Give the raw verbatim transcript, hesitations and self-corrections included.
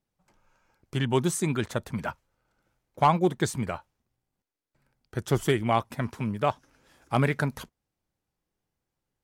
빌보드 싱글 차트입니다. 광고 듣겠습니다. 배철수의 음악 캠프입니다. 아메리칸 탑